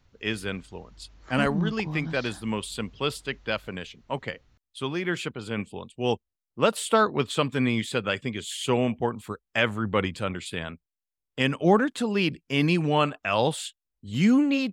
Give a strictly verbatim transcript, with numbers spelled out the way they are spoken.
is influence. And I really oh, think that is the most simplistic definition. Okay, so leadership is influence. Well, let's start with something that you said that I think is so important for everybody to understand. In order to lead anyone else, you need